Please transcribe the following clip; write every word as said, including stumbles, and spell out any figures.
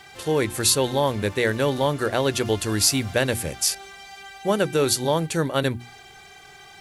employed for so long that they are no longer eligible to receive benefits. One of those long-term unemployed